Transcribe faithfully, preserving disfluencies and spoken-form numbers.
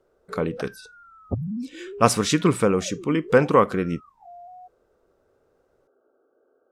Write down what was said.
calități. La sfârșitul fellowship-ului, pentru acreditare,